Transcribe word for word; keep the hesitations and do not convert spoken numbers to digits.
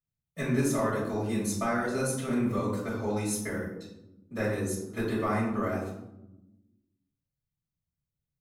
In this article, he inspires us to invoke the Holy Spirit, that is, the divine breath.